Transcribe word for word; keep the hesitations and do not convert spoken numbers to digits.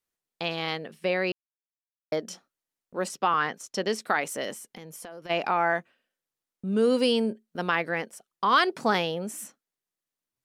and very good response to this crisis. And so they are moving the migrants on planes